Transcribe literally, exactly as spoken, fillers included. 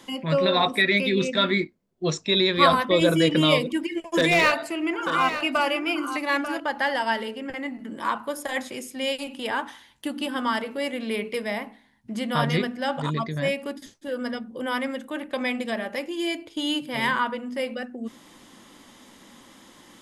तो मतलब आप कह रही हैं उसके कि लिए उसका भी, भी, उसके लिए भी हाँ, तो आपको अगर देखना इसीलिए, होगा। क्योंकि मुझे चलिए। एक्चुअल में ना आपके बारे में इंस्टाग्राम से तो पता लगा, लेकिन मैंने आपको सर्च इसलिए किया क्योंकि हमारे कोई रिलेटिव है हाँ जिन्होंने जी, मतलब रिलेटिव है। आपसे कुछ, मतलब उन्होंने मुझको रिकमेंड करा था कि ये ठीक है, आप इनसे एक बार पूछ